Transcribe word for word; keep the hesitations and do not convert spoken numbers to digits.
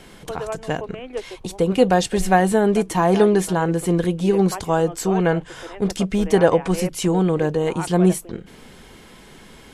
betrachtet werden. Ich denke beispielsweise an die Teilung des Landes in regierungstreue Zonen und Gebiete der Opposition oder der Islamisten.